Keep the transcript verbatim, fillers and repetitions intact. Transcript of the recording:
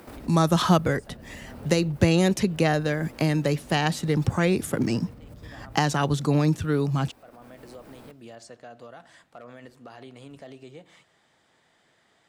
Mother Hubbard, they band together and they fasted and prayed for me as I was going through my. Permanent जो अपने बिहार सरकार द्वारा permanent बहाली नहीं निकाली गई है